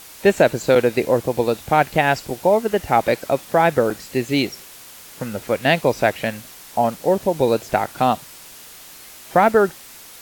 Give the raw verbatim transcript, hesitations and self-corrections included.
This episode of the OrthoBullets podcast will go over the topic of Freiberg's disease from the foot and ankle section on ortho bullets dot com. Freiberg